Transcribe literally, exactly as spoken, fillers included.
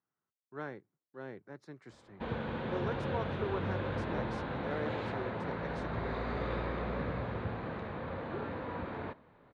Right, right. That's interesting. Well, let's walk through what happens next when they're able to, to execute.